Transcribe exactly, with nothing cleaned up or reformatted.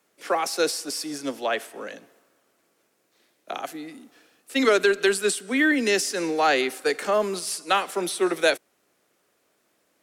process the season of life we're in. Uh, if you think about it, there, there's this weariness in life that comes not from sort of that